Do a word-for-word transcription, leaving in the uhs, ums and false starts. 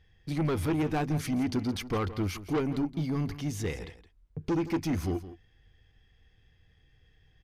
e uma variedade infinita de desportos quando e onde quiser. Aplicativo